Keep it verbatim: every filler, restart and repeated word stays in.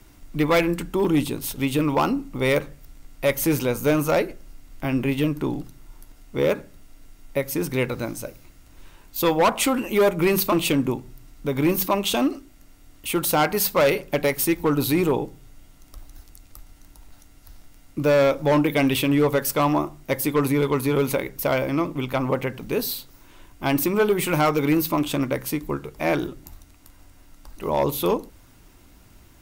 divide into two regions, region one where x is less than xi and region two where x is greater than xi. So what should your Green's function do? The Green's function should satisfy at x equal to zero the boundary condition u of x comma x equal to zero equal to zero will, you know, will convert it to this, and similarly we should have the Green's function at x equal to L to also